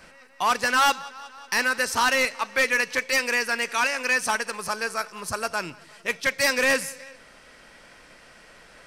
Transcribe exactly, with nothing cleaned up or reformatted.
और जनाब इन्हां दे सारे अब्बे जिहड़े चिट्टे अंग्रेज ने, काले अंग्रेज साडे ते मुसल्लत मुसल्लत हैं। एक चिट्टे अंग्रेज